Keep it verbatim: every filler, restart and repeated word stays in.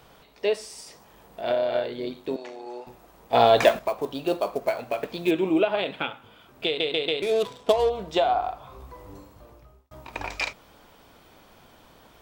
Test uh, iaitu uh, jap, empat puluh tiga, empat puluh empat, empat puluh tiga dululah kan. Ha. Okey, Ryutolja.